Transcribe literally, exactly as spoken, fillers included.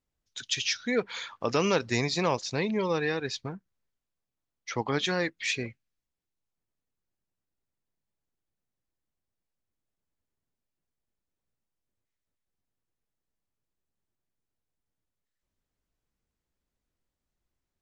Çıktıkça çıkıyor. Adamlar denizin altına iniyorlar ya resmen. Çok acayip bir şey.